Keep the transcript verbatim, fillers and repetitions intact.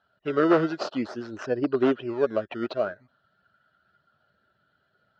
He murmured his excuses and said he believed he would like to retire.